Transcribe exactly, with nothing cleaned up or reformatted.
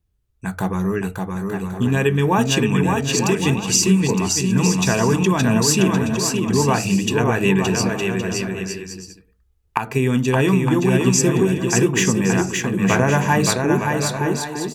nakabarole Nyinareme wakimura Stephen Kisingoma n'omukyala we Joanna Musiima nibo bahindukira abarebereza akeyongerayo mu by'obwegese bwe ari kushomera Mbarara High School